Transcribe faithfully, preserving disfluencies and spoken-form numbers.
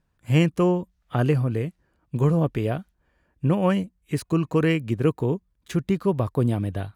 ᱦᱮᱸᱛᱚ ᱟᱞᱮ ᱦᱚᱸᱞᱮ ᱜᱚᱲᱚ ᱟᱯᱮᱭᱟ᱾ ᱱᱚᱜᱼᱚᱭ ᱤᱥᱠᱩᱞ ᱠᱚᱨᱮ ᱜᱤᱫᱽᱨᱟᱹ ᱠᱚ ᱪᱷᱩᱴᱤ ᱠᱚ ᱵᱟᱠᱚ ᱧᱟᱢ ᱮᱫᱟ᱾